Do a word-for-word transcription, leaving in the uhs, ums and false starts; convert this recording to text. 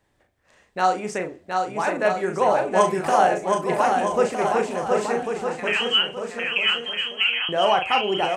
Now you say, now you why say, would that be your goal? Well, because, well, because, pushing and pushing and pushing and pushing and pushing and pushing and pushing. No, I probably got